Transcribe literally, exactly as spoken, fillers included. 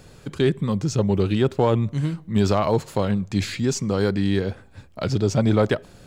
getreten und das ist ja moderiert worden. Mhm. Mir ist auch aufgefallen, die schießen da ja die, also da sind die Leute ja